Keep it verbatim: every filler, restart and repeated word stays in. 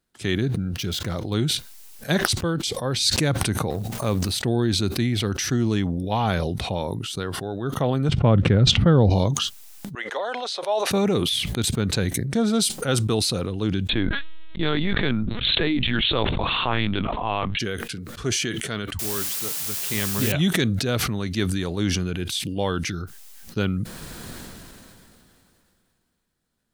and just got loose. Experts are skeptical of the stories that these are truly wild hogs. Therefore, we're calling this podcast Feral Hogs, regardless of all the photos that's been taken. Because this, as Bill said, alluded to, you know, you can stage yourself behind an object and push it kind of towards the, the camera. Yeah. You can definitely give the illusion that it's larger than